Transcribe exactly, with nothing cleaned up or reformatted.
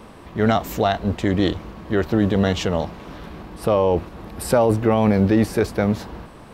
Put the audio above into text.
you're not flat in two D, you're three-dimensional. So cells grown in these systems